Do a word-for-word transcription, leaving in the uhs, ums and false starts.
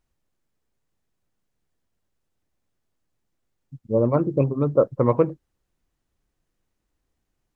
ولما انت كنت انت انت ما كنت